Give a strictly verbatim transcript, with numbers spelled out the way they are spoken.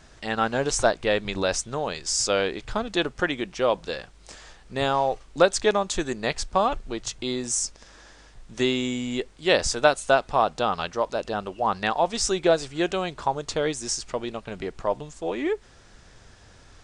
and I noticed that gave me less noise, so it kind of did a pretty good job there. Now let's get on to the next part, which is the yeah so that's that part done. I dropped that down to one. Now obviously guys, if you're doing commentaries, this is probably not going to be a problem for you.